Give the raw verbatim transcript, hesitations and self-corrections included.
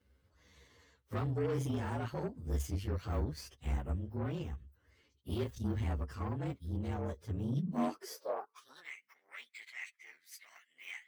From Boise, Idaho, this is your host, Adam Graham. If you have a comment, email it to me, box thought at great detectives dot net.